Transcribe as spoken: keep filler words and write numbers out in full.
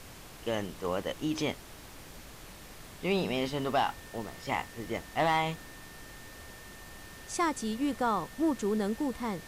更多的意见。军影面深度报，我们下次见，拜拜。下集预告：木竹能固碳，